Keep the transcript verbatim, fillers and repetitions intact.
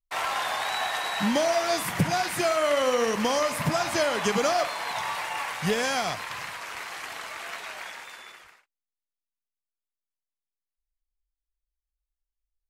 Morris Pleasure! Morris Pleasure! Give it up! Yeah!